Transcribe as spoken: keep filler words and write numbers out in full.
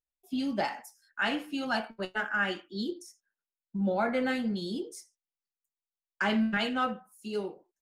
feel that. I feel like when I eat more than I need, I might not feel